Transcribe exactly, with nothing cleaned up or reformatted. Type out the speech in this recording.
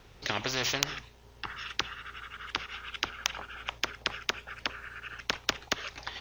composition,